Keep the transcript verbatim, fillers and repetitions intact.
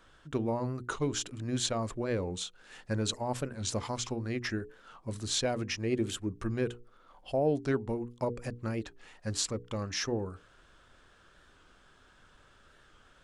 along the coast of New South Wales, and as often as the hostile nature of the savage natives would permit, hauled their boat up at night and slept on shore.